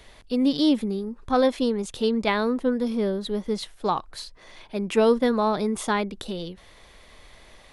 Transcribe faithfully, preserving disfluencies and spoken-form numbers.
In the evening, Polyphemus came down from the hills with his flocks, and drove them all inside the cave.